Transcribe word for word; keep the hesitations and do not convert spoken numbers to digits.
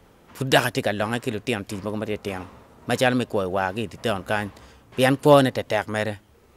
Fuda tika longa ki lu tiang ti ba ko ma tiang ma chal me ko wa ki ti ton kan pian po ne te tak mere